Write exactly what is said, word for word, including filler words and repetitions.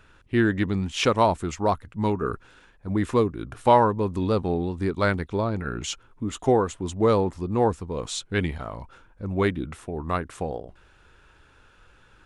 Here Gibbons shut off his rocket motor, and we floated far above the level of the Atlantic liners, whose course was well to the north of us, anyhow, and waited for nightfall.